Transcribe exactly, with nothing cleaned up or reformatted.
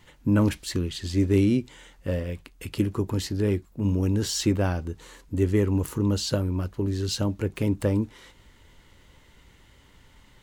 não especialistas. E daí uh, aquilo que eu considerei como a necessidade de haver uma formação e uma atualização para quem tem